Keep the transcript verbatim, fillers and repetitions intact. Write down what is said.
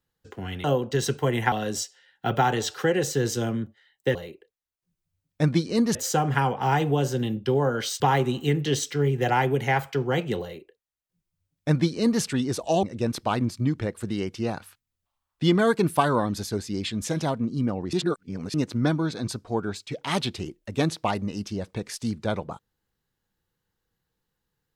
disappointing. Oh, disappointing how it was about his criticism that late. And the industry somehow I wasn't endorsed by the industry that I would have to regulate. And the industry is all against Biden's new pick for the A T F. The American Firearms Association sent out an email recently enlisting its members and supporters to agitate against Biden A T F pick Steve Dettelbach.